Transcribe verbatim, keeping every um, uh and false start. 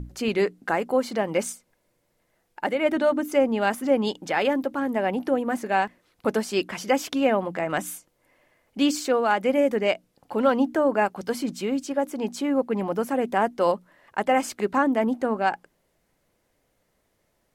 チール外交手段です。アデレード動物園にはすでにジャイアントパンダがに頭いますが、今年貸し出し期限を迎えます。リー首相はアデレードで、このに頭が今年じゅういちがつに中国に戻された後、新しくパンダに頭が